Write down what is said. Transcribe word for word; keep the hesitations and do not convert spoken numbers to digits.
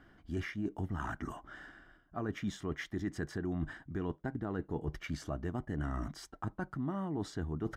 jež ji ovládlo. Ale číslo čtyřicet sedm bylo tak daleko od čísla devatenáct a tak málo se ho dotklo,